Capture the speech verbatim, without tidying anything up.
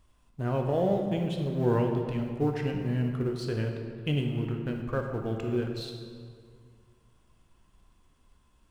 Now of all things in the world that the unfortunate man could have said, any would have been preferable to this.